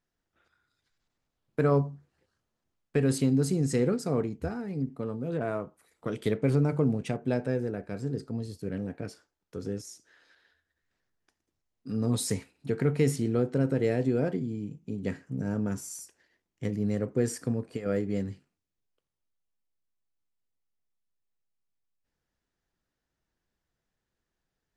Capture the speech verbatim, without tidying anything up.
Pero, pero siendo sinceros, ahorita en Colombia, o sea, cualquier persona con mucha plata desde la cárcel es como si estuviera en la casa. Entonces, no sé, yo creo que sí lo trataría de ayudar y, y ya, nada más. El dinero pues como que va y viene.